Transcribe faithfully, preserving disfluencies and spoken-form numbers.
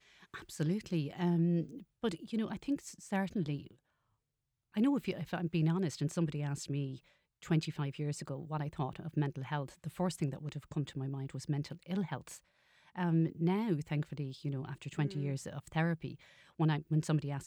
Absolutely. Um, but, you know, I think certainly, I know if, you, if I'm being honest and somebody asked me twenty-five years ago what I thought of mental health, the first thing that would have come to my mind was mental ill health. Um, now, thankfully, you know, after twenty mm. years of therapy, when I when somebody asks